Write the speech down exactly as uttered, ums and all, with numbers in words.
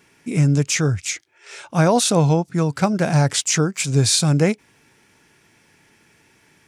in the church. I also hope you'll come to Acts Church this Sunday